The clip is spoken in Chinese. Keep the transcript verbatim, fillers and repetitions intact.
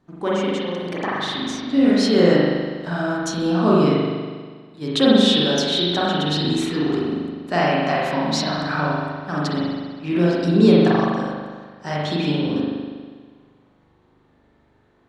滚雪球的一个大事情。对，而且呃几年后也也证实了，其实当时就是一四五零在带风向，然后让这个舆论一面倒的来批评我们。